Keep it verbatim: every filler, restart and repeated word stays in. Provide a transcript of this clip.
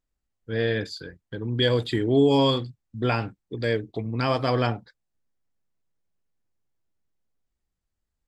Ese, era un viejo chibúo blanco, de, como una bata blanca.